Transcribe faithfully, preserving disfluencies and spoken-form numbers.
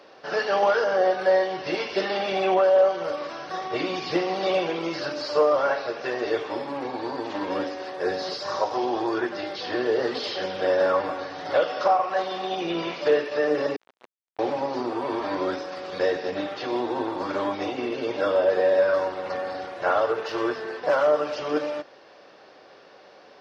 وانا نديت ليوان يجني ميزة صاحب تاكوت الصخور دجاج الشماع القرنين فتن مدن الجور ومين غرام عرجوت عرجوت